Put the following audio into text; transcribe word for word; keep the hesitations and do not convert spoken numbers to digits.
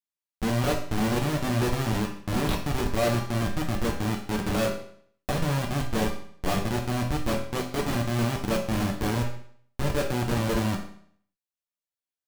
Bunlar onların dillerini güneş gibi tarifimizi bize unutturdular. Annemizi de, adresimizi de, ve o bildiğimiz Rabbimizden, ne de peygamberimiz.